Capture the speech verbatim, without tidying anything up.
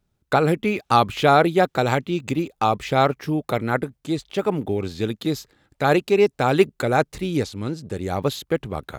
کلہٹی آبشار یا کلہاٹی گری آبشار چھُ کرناٹک کِس چکمگوڑ ضلعہٕ کِس تاریکیرے تالٗك کلاتھیگی یَس منٛز دٔریاوس پٮ۪ٹھ واقعہ۔